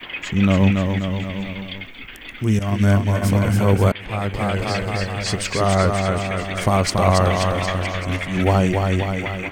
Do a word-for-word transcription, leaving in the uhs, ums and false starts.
You know, no, no, no. We on that motherfucking Hellwhack podcast. Subscribe, five stars. If you white, white, white.